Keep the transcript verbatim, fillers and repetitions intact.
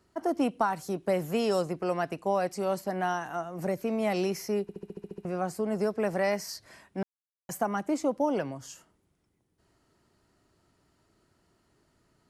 ότι υπάρχει πεδίο διπλωματικό έτσι ώστε να βρεθεί μια λύση, να βιβαστούν οι δύο πλευρές, να σταματήσει ο πόλεμος?